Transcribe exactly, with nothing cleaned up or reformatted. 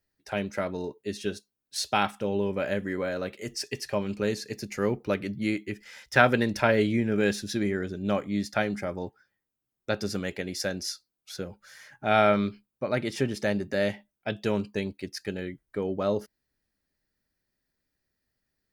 time travel is just spaffed all over everywhere. Like it's it's commonplace. It's a trope. Like it, you if to have an entire universe of superheroes and not use time travel, that doesn't make any sense. So, um, but like it should just ended there. I don't think it's gonna go well.